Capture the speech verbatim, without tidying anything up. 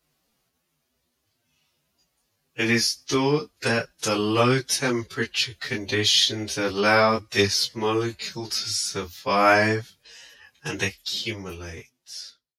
It is thought that the low temperature conditions allowed this molecule to survive and accumulate.